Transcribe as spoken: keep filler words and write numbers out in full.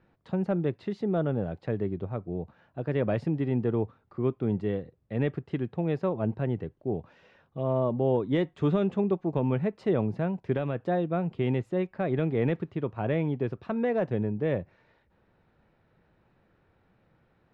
천삼백칠십만 원에 낙찰되기도 하고 아까 제가 말씀드린 대로 그것도 이제 엔에프티를 통해서 완판이 됐고 어, 뭐 옛 조선 총독부 건물 해체 영상, 드라마 짤방, 개인의 셀카 이런 게 엔에프티로 발행이 돼서 판매가 되는데